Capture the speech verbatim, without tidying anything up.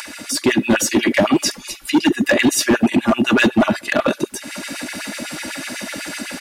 Sie gelten als elegant, viele Details werden in Handarbeit nachgearbeitet.